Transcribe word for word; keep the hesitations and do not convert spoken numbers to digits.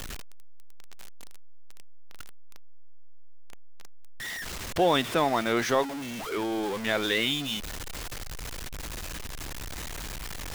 Bom, então, mano, eu jogo eu, a minha lane.